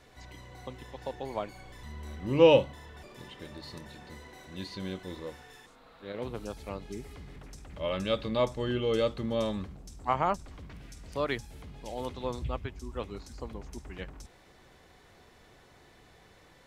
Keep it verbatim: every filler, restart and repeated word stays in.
On ti poslal pozvání. Julo! Počkej, kde jsem ti to? Nic si mi nepozval. Je roz ze mňa srandy. Ale mňa to napojilo, ja tu mám... Aha, sorry. No ono to len na peči ukazuje, si so mnou v skupine.